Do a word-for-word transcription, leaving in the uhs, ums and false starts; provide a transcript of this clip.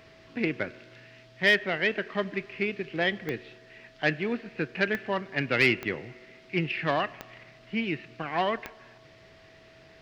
Papers has a rather complicated language and uses the telephone and the radio. In short, he is proud